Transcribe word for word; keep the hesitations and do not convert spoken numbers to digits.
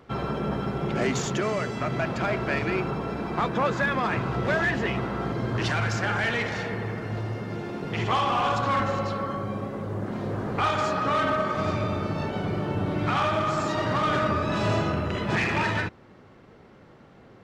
Hey, Stuart, not that tight, baby. How close am I? Where is he? Ich habe es sehr eilig. Ich brauche Auskunft. Auskunft! Auskunft!